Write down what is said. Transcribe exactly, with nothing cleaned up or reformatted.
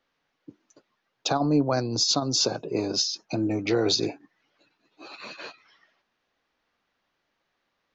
Tell me when sunset is in New Jersey.